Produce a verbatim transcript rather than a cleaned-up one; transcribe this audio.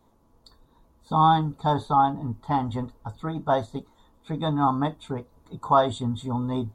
Sine, cosine, and tangent are three basic trigonometric equations you'll need